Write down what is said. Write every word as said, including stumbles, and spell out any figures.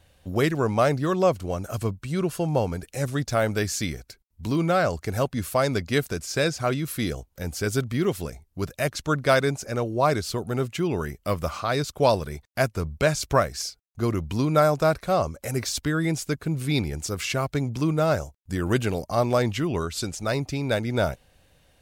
Way to remind your loved one of a beautiful moment every time they see it. Blue Nile can help you find the gift that says how you feel and says it beautifully, with expert guidance and a wide assortment of jewelry of the highest quality at the best price. Go to Blue Nile dot com and experience the convenience of shopping Blue Nile, the original online jeweler since nineteen ninety-nine.